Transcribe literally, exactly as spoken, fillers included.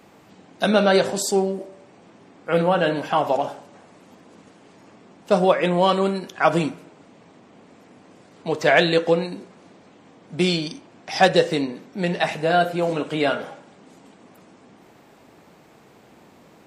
أما ما يخص عنوان المحاضرة فهو عنوان عظيم متعلق بحدث من أحداث يوم القيامة،